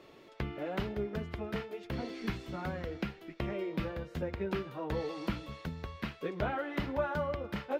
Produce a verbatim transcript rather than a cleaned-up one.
and the restful English countryside became their second home. They married well and